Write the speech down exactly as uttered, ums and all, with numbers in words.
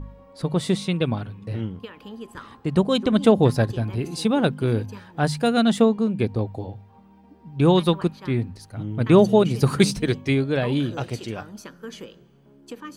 そこ出身でもあるんで、うん、でどこ行っても重宝されたんで、しばらく足利の将軍家とこう両属っていうんですか、うんまあ、両方に属してるっていうぐらい明智が